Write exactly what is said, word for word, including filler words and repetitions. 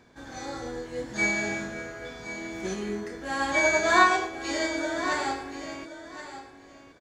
Think about